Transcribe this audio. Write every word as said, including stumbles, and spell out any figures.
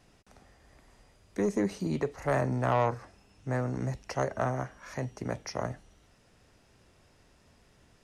Beth yw hyd y pren nawr mewn metrau a chentimetrau?